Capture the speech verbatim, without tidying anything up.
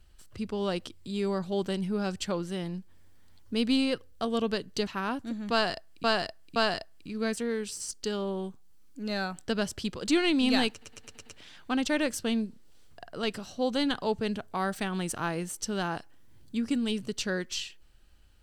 people like you or Holden who have chosen maybe a little bit different path, mm-hmm. but but but you guys are still yeah the best people. Do you know what I mean? Yeah. Like when I try to explain, like Holden opened our family's eyes to that you can leave the church